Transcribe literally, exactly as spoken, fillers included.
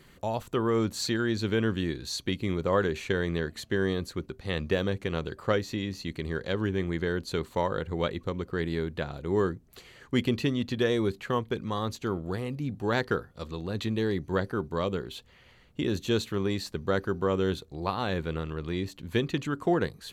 off-the-road series of interviews, speaking with artists sharing their experience with the pandemic and other crises. You can hear everything we've aired so far at hawaii public radio dot org. We continue today with trumpet monster Randy Brecker of the legendary Brecker Brothers. He has just released the Brecker Brothers live and unreleased vintage recordings